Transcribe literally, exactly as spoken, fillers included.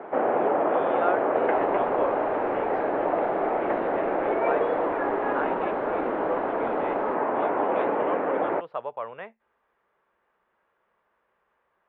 চাব পাৰোঁনে?